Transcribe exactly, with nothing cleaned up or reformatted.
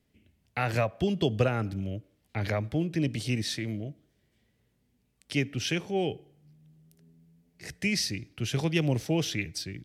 αγαπούν το brand μου, αγαπούν την επιχείρησή μου και τους έχω χτίσει, τους έχω διαμορφώσει έτσι,